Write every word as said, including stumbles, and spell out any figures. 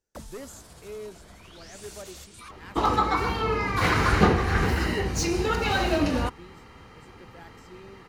This is what everybody keeps asking. This is the vaccine.